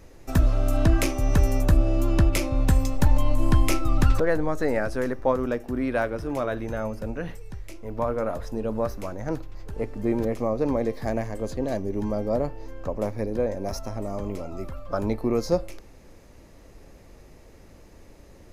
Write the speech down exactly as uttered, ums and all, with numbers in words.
So guys, म चाहिँ यहाँ चाहिँ अहिले परुलाई कुरिरहेको छु, मलाई लिन आउँछन् रे यहाँ बर्गर हाउसनिर बस भने हन एक दुई मिनटमा आउँछन्। मैले खाना खाएको छैन, हामी रुममा गएर कपडा फेरेर यहाँ नास्ता खान आउने भन्ने भन्ने कुरो छ।